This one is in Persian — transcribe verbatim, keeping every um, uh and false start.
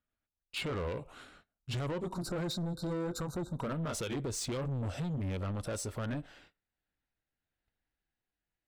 چرا؟ جواب کوتاهش اینه که چون فکر میکنم مسئله بسیار مهمیه و متاسفانه